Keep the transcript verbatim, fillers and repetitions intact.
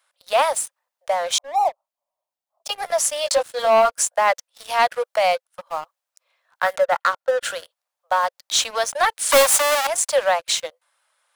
Yes, there is more. Sitting on the seat of logs that he had prepared for her, under the apple tree, but she was not facing in his direction.